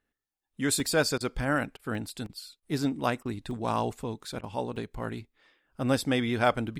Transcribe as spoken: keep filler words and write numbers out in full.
Your success as a parent, for instance, isn't likely to wow folks at a holiday party, unless maybe you happen to